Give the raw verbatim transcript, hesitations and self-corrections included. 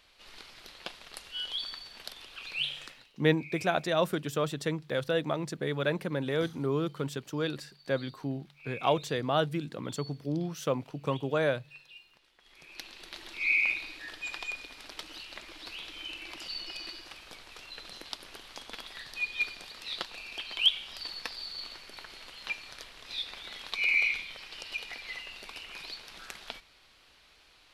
Men det er klart, det affødte jo så også, jeg tænkte, der er jo stadig mange tilbage, hvordan kan man lave noget konceptuelt, der vil kunne øh, aftage meget vildt, og man så kunne bruge, som kunne konkurrere.